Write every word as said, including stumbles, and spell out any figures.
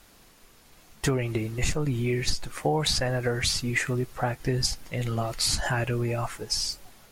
During the initial years, the four senators usually practiced in Lott's hideaway office.